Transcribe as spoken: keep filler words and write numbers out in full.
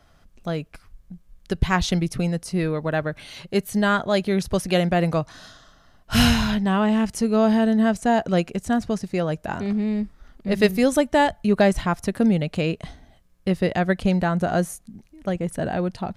like the passion between the two or whatever. It's not like you're supposed to get in bed and go, oh, now I have to go ahead and have sex. Like, it's not supposed to feel like that. Mm-hmm. Mm-hmm. If it feels like that, you guys have to communicate. If it ever came down to us, like I said, I would talk